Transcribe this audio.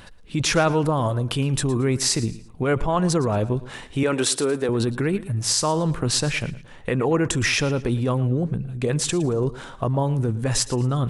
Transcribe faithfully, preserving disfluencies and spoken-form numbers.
He travelled on and came to a great city, where upon his arrival he understood there was a great and solemn procession in order to shut up a young woman against her will among the Vestal nuns.